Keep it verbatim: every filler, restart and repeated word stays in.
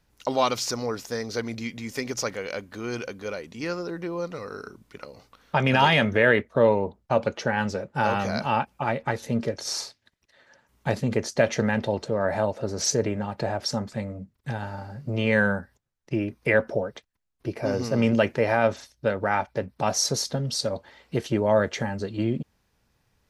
a lot of similar things. I mean, do you, do you think it's like a, a good a good idea that they're doing, or you know? I mean, I am very pro public transit. Um, okay. I, I I think it's I think it's detrimental to our health as a city not to have something uh, near the airport, because mm-hmm. I mean, like they have the rapid bus system. So if you are a transit you